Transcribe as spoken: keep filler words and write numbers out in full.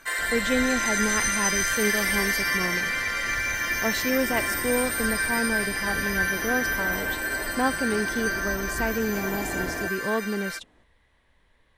Virginia had not had a single homesick moment. While she was at school in the primary department of the girls' college, Malcolm and Keith were reciting their lessons to the old minister.